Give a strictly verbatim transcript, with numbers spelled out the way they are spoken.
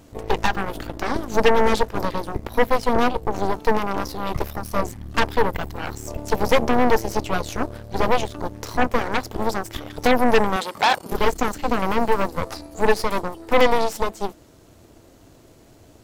Et avant le scrutin, vous déménagez pour des raisons professionnelles ou vous obtenez la nationalité française après le quatre mars. Si vous êtes dans l'une de ces situations, vous avez jusqu'au trente et un mars pour vous inscrire. Tant que vous ne déménagez pas, vous restez inscrit dans le même bureau de vote. Vous le serez donc pour les législatives